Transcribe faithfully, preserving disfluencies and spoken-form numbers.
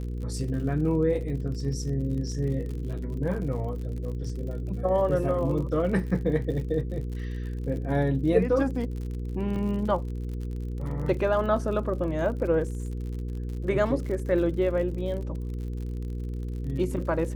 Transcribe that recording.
O si no es la nube, entonces es eh, la luna. No, no, pues que la luna no, no, no. un montón. ¿El viento? De hecho, sí. Mm, no. Ah. Te queda una sola oportunidad, pero es... Digamos okay. que se lo lleva el viento. Sí. Y se parece